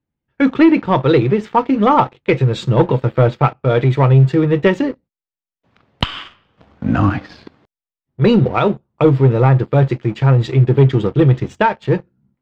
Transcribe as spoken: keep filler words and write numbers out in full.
who clearly can't believe it's fucking luck getting a snog off the first fat bird he's run into in the desert. Nice. Meanwhile, over in the land of vertically challenged individuals of limited stature,